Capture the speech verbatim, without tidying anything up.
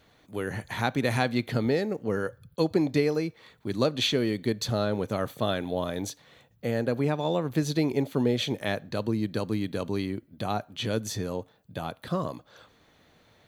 We're happy to have you come in. We're open daily. We'd love to show you a good time with our fine wines. And uh, we have all our visiting information at w w w dot juds hill dot com.